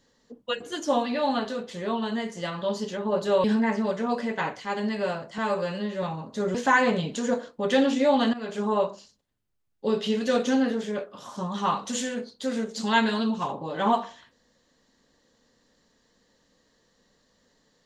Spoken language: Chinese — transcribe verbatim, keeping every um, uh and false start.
我自从用了就只用了那几样东西之后，就很感兴趣。我之后可以把它的那个，它有个那种就是发给你，就是我真的是用了那个之后，我皮肤就真的就是很好，就是就是从来没有那么好过。然后